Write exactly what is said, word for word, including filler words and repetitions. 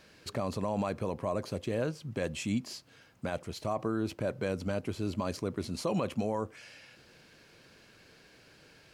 Discounts on all MyPillow products such as bed sheets, mattress toppers, pet beds, mattresses, my slippers, and so much more.